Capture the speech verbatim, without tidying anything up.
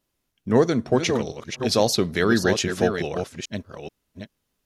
Northern Portugal is also very rich in folklore and